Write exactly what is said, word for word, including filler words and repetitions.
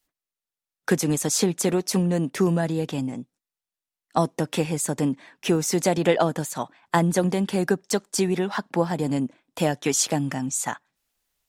그 중에서 실제로 죽는 두 마리의 개는 어떻게 해서든 교수 자리를 얻어서 안정된 계급적 지위를 확보하려는 대학교 시간 강사